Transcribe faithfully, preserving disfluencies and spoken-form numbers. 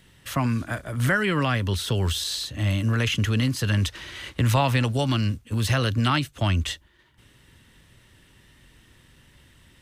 from a, a very reliable source uh, in relation to an incident involving a woman who was held at knife point